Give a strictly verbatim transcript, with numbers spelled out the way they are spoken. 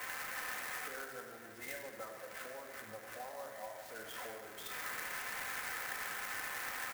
There is a museum about the, for- the former officers' quarters.